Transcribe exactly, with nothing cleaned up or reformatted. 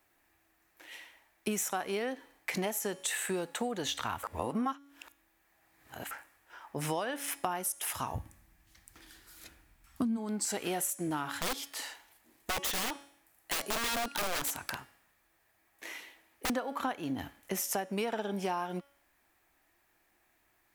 Israel, Knesset für Todesstrafe. Wolf beißt Frau. Und nun zur ersten Nachricht. Butscha erinnert an Massaker. In der Ukraine ist seit mehreren Jahren